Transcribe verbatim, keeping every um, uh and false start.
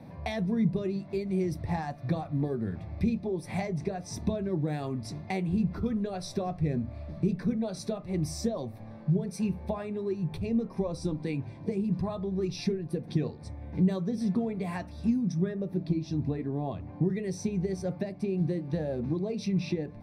Everybody in his path got murdered. People's heads got spun around, and he could not stop him. He could not stop himself once he finally came across something that he probably shouldn't have killed. And now this is going to have huge ramifications later on. We're going to see this affecting the, the relationship